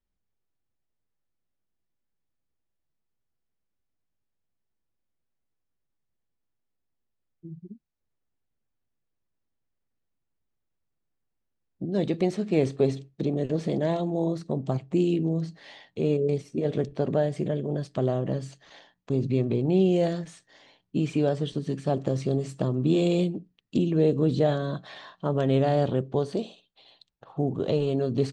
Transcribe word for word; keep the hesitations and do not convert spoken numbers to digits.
Ujú. No, yo pienso que después primero cenamos, compartimos, eh, si el rector va a decir algunas palabras, pues bienvenidas, y si va a hacer sus exaltaciones también, y luego ya a manera de repose, jug- eh, nos